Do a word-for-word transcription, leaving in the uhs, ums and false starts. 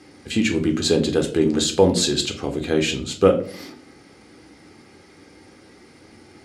The future would be presented as being responses to provocations. But